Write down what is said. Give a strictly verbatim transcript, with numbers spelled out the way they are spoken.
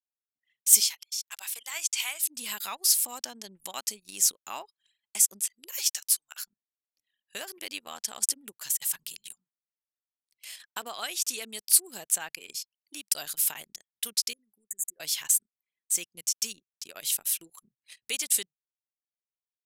Sicherlich, aber vielleicht helfen die herausfordernden Worte Jesu auch, es uns leichter zu machen. Hören wir die Worte aus dem Lukasevangelium. Aber euch, die ihr mir zuhört, sage ich, liebt eure Feinde, tut denen Gutes, die euch hassen, segnet die, die euch verfluchen, betet für